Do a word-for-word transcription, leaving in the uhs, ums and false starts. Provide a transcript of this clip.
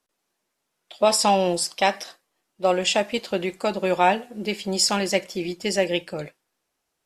trois cent onze-quatre dans le chapitre du code rural définissant les activités agricoles.